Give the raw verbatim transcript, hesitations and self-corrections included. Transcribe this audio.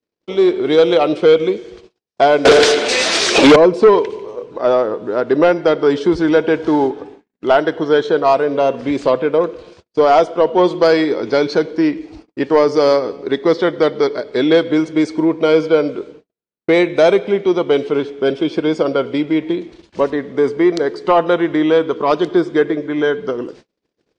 Really, really unfairly, and uh, we also uh, demand that the issues related to land acquisition, R and R be sorted out. So as proposed by Jal Shakti, it was uh, requested that the L A bills be scrutinized and paid directly to the beneficiaries under D B T, but it, there's been extraordinary delay. The project is getting delayed. The